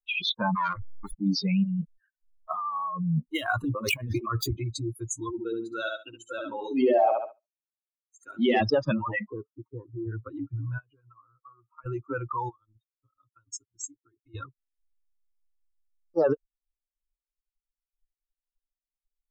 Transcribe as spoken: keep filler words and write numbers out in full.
just kind of pretty zany. Um, yeah, I think when they're trying to be R two D two fits a little bit into that, into that mold. Yeah. Yeah, definitely. We can't hear, but you can imagine are, are highly critical and offensive to C three P O. Yeah.